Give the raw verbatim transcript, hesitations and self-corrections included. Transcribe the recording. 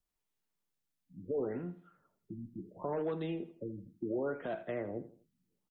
Then, the colony of Orca ants